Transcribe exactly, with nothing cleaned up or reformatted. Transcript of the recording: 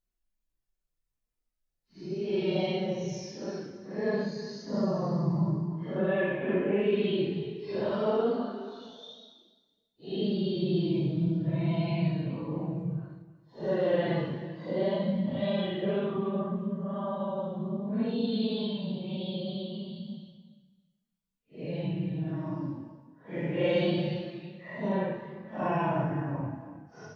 Siento perritos y me concentré en el uno mini que no creí capaz.